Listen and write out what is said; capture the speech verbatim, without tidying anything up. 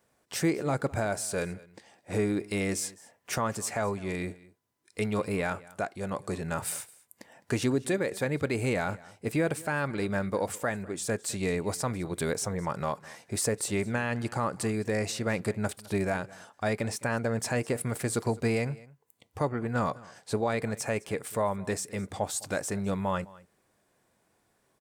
Treat it like a person who is trying to tell you in your ear that you're not good enough. Because you would do it to anybody here. If you had a family member or friend which said to you, well, some of you will do it, some of you might not, who said to you, man, you can't do this, you ain't good enough to do that, are you going to stand there and take it from a physical being? Probably not. So why are you going to take it from this imposter that's in your mind?